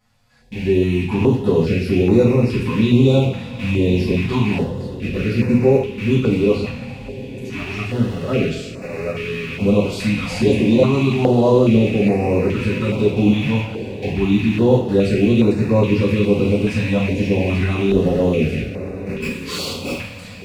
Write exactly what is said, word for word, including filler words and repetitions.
de corruptos en su gobierno, en su familia y en su entorno. Me parece un tipo muy peligroso. Es una cosa tan reales. Bueno, si, si estuviera hablando como abogado y no como representante público o político, le aseguro que en este caso de acusaciones sería muchísimo más grave de lo que acabo de decir.